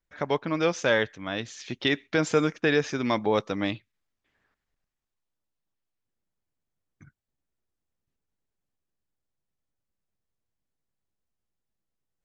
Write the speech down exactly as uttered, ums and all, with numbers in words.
acabou que não deu certo, mas fiquei pensando que teria sido uma boa também.